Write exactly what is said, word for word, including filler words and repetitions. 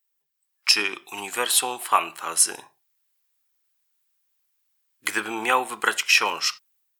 czy uniwersum fantasy? Gdybym miał wybrać książkę,